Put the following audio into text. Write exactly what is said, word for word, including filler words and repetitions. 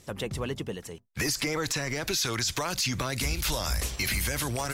Subject to eligibility. This Gamertag episode is brought to you by Gamefly. If you've ever wanted